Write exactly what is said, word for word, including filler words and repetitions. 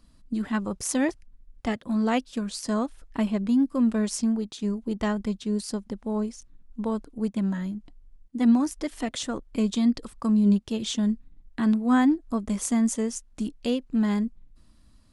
You have observed that, unlike yourself, I have been conversing with you without the use of the voice, but with the mind. The most effectual agent of communication, and one of the senses, the ape-man,